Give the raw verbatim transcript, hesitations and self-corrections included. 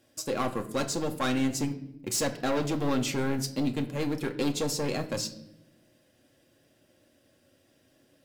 They offer flexible financing, accept eligible insurance, and you can pay with your H S A F S.